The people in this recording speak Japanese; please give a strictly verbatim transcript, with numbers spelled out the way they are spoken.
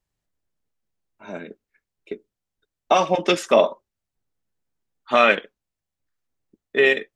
はい。けあ、本当ですか？はい。え